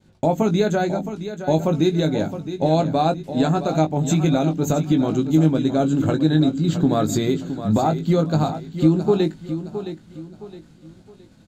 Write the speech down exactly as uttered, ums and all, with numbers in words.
Offer दिया जाएगा, offer दे दिया गया। और बात यहाँ तक आ पहुंची कि लालू प्रसाद की मौजूदगी में मल्लिकार्जुन खड़गे ने नीतीश कुमार से बात की और कहा कि उनको लेकर